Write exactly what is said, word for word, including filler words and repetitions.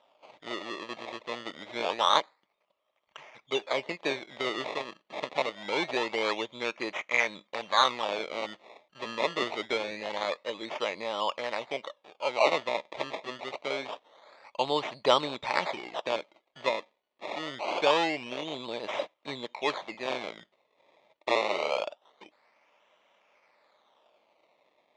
which is a thing that you hear a lot. But I think there's, there is some, some kind of mojo there with Nurkic and, and Vonleh, and the numbers are bearing that out, at least right now, and I think a lot of that comes from just those almost dummy passes that, that seem so meaningless in the course of the game. Uh,